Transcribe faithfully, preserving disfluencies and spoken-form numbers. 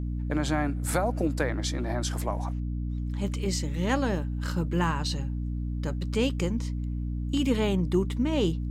en er zijn vuilcontainers in de hens gevlogen. Het is rellen geblazen. Dat betekent, iedereen doet mee.